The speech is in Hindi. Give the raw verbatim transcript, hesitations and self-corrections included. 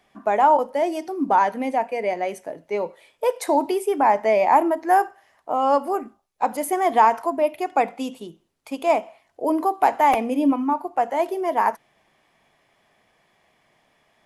बड़ा होता है ये तुम बाद में जाके रियलाइज करते हो। एक छोटी सी बात है यार, मतलब अ, वो अब जैसे मैं रात को बैठ के पढ़ती थी, ठीक है, उनको पता है, मेरी मम्मा को पता है कि मैं रात